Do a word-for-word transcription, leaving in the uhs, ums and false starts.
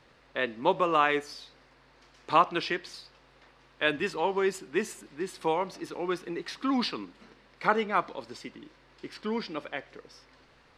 and mobilize partnerships. And this always, this, this forms is always an exclusion, cutting up of the city, exclusion of actors.